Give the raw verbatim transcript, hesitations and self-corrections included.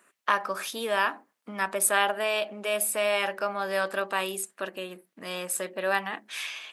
acogida, a pesar de, de ser como de otro país, porque eh, soy peruana.